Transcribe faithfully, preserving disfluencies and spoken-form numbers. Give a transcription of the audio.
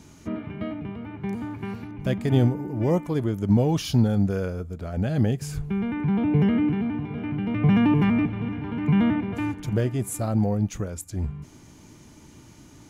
Then can you work with the motion and the, the dynamics to make it sound more interesting.